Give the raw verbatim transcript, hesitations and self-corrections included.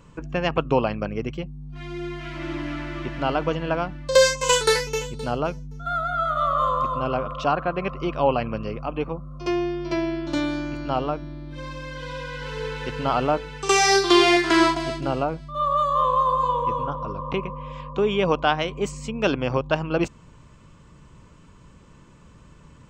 देखते हैं यहाँ पर दो लाइन बन गई। देखिए इतना अलग बजने लगा, इतना अलग, इतना अलग। अब चार कर देंगे तो एक और लाइन बन जाएगी। अब देखो इतना अलग, इतना अलग, इतना अलग, इतना अलग। ठीक है, तो ये होता है इस सिंगल में होता है, मतलब